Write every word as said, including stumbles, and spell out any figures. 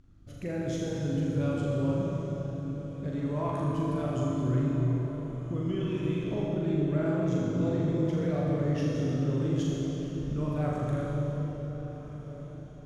Afghanistan in two thousand one and Iraq in two thousand three were merely the opening rounds of bloody military operations in the Middle East, North Africa,